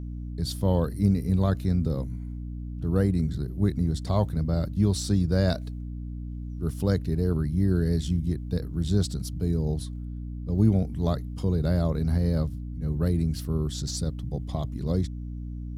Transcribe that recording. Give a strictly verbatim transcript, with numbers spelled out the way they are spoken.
as far in, in like in the the ratings that Whitney was talking about, you'll see that reflected every year as you get that resistance bills. But we won't like pull it out and have, you know, ratings for susceptible population.